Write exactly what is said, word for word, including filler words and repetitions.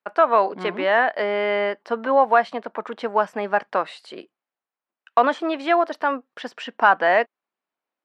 ratował u mhm. ciebie, y, to było właśnie to poczucie własnej wartości. Ono się nie wzięło też tam przez przypadek.